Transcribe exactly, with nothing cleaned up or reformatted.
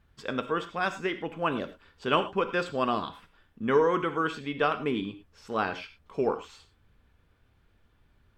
And the first class is April twentieth, so don't put this one off. neurodiversity dot me slash course.